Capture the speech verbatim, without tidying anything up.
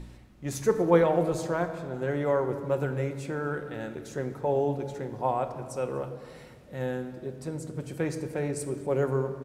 You strip away all distraction, and there you are with Mother Nature and extreme cold, extreme hot, et cetera. And it tends to put you face to face with whatever